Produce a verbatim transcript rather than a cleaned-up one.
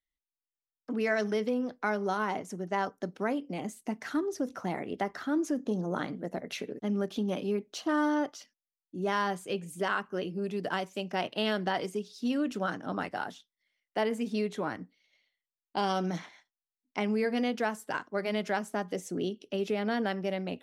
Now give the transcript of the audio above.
we are living our lives without the brightness that comes with clarity, that comes with being aligned with our truth. I'm looking at your chat. Yes, exactly. Who do I think I am? That is a huge one. Oh my gosh. That is a huge one. Um, and we are going to address that. We're going to address that this week, Adriana, and I'm going to make